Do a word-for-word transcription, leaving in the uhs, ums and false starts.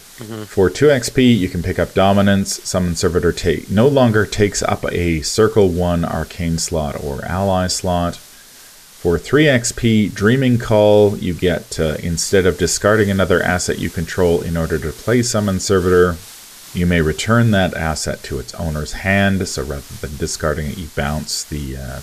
Mm-hmm. For two X P, you can pick up Dominance, Summon Servitor take no longer takes up a Circle one Arcane slot or Ally slot. For three X P, Dreaming Call, you get, uh, instead of discarding another asset you control in order to play Summon Servitor, you may return that asset to its owner's hand. So rather than discarding it, you bounce the uh,